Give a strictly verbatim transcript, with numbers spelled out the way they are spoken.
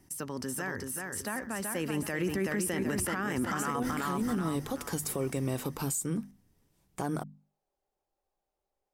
Dessert. Start by saving thirty-three percent with Prime on all. Keine neue Podcast-Folge mehr verpassen? Dann